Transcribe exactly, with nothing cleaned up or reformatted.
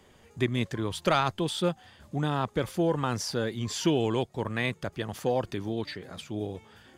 Demetrio Stratos, una performance in solo, cornetta, pianoforte e voce a suo